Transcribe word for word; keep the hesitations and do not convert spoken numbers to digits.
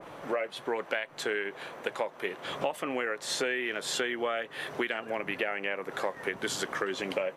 ropes brought back to the cockpit. Often we're at sea in a seaway, we don't want to be going out of the cockpit. This is a cruising boat.